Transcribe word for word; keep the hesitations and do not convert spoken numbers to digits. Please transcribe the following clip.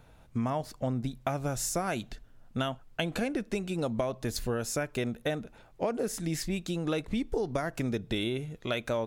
mouth on the other side. Now, I'm kind of thinking about this for a second, and honestly speaking, like people back in the day, like our